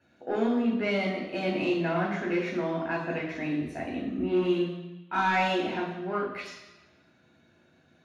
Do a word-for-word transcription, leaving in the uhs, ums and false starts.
only been in a non-traditional athletic training setting, meaning I have worked